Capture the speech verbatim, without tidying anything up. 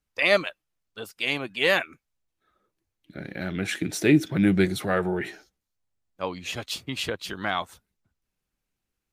damn it, this game again. Uh, yeah, Michigan State's my new biggest rivalry. Oh, you shut you shut your mouth.